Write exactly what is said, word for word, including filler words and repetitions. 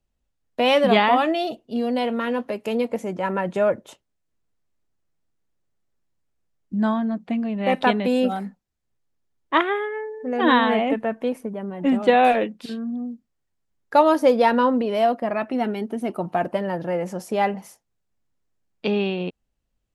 Pedro, ¿Ya? Connie y un hermano pequeño que se llama George. No, no tengo idea Peppa quiénes Pig, son. el hermano Ah, de es Peppa Pig se llama es George. George. Ujú. ¿Cómo se llama un video que rápidamente se comparte en las redes sociales? Eh,